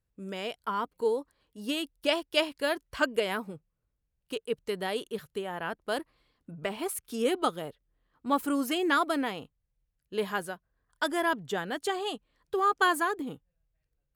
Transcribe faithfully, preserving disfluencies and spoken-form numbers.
میں آپ کو یہ کہہ کہہ کر تھک گیا ہوں کہ ابتدائی اختیارات پر بحث کیے بغیر مفروضے نہ بنائیں، لہذا اگر آپ جانا چاہیں تو آپ آزاد ہیں۔